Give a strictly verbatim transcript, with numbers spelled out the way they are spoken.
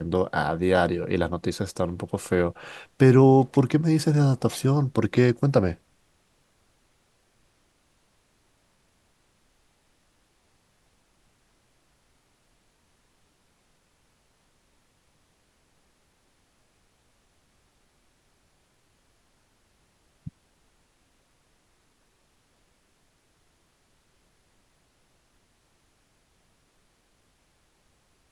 viendo a diario y las noticias están un poco feo. Pero, ¿por qué me dices de adaptación? ¿Por qué? Cuéntame.